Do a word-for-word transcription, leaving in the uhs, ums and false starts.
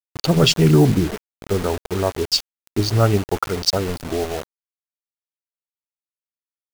Pracować nie lubi, dodał kulawiec, z uznaniem pokręcając głową.